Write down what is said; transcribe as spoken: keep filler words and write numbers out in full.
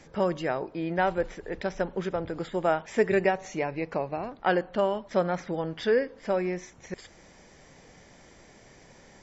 podział i nawet czasem używam tego słowa segregacja wiekowa, ale to, co nas łączy, co jest